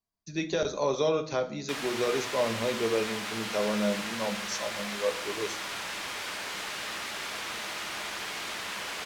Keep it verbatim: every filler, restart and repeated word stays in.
رسیده که از آزار و تبعیض گزارش به آنهایی ببریم که می‌توانند این نامه‌سامانی را درست کنند.